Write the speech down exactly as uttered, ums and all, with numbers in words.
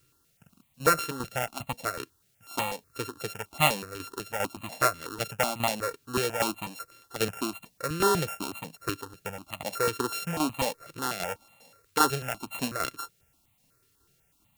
most of the can't appetite for physical pain is, is largely discernible. You have to bear in mind that real wages have increased enormously since people have been in power, so a sort of small drop now doesn't matter too much.